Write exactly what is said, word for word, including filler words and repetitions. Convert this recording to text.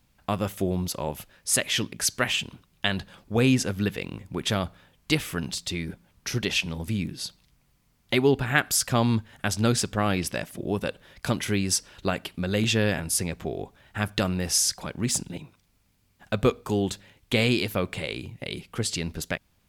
other forms of sexual expression, and ways of living which are different to traditional views. It will perhaps come as no surprise, therefore, that countries like Malaysia and Singapore have done this quite recently. A book called Gay If Okay, A Christian Perspective,